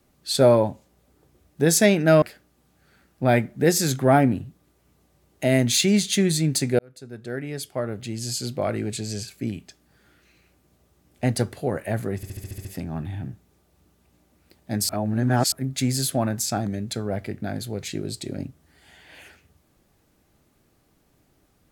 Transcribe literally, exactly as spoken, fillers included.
So this ain't no, like, this is grimy. And she's choosing to go to the dirtiest part of Jesus's body, which is his feet, and to pour everything on him. And so Jesus wanted Simon to recognize what she was doing.